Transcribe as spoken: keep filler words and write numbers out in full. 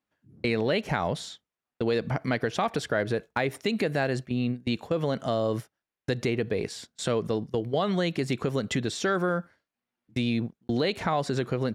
A lake house, the way that Microsoft describes it, I think of that as being the equivalent of the database. So the, the one lake is equivalent to the server. The lake house is equivalent